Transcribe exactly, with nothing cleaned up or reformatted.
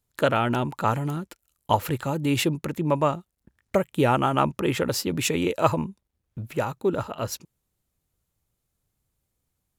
कराणां कारणात् आफ़्रिकादेशं प्रति मम ट्रक्यानानां प्रेषणस्य विषये अहं व्याकुलः अस्मि।